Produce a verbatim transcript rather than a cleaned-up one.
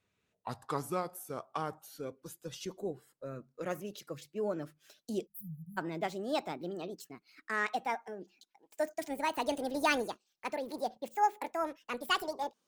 Отказаться от э, поставщиков. э, разведчиков, шпионов и главное, даже не это для меня лично, а это э, то, то, что называется агентами влияния, которые в виде певцов, ртом, там, писателей, э,